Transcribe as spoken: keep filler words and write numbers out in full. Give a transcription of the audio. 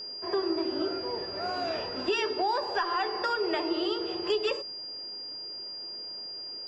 तो नहीं, ये वो शहर तो नहीं कि जिस